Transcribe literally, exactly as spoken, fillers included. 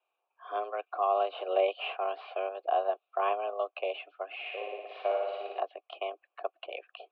Humber College Lakeshore served as a primary location for shooting, servicing as a camp cupcake.